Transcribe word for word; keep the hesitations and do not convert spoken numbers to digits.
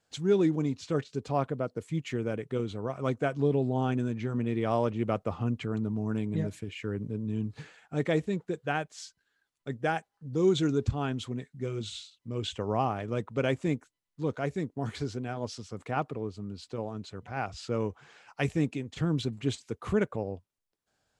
It's really when he starts to talk about the future that it goes awry, like that little line in the German ideology about the hunter in the morning and yeah. the fisher in the noon. Like, I think that that's like that, those are the times when it goes most awry. Like, but I think, look, I think Marx's analysis of capitalism is still unsurpassed. So I think in terms of just the critical